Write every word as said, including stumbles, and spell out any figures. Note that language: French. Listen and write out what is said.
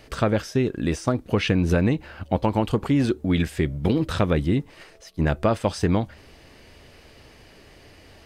traverser les cinq prochaines années en tant qu'entreprise où il fait bon travailler, ce qui n'a pas forcément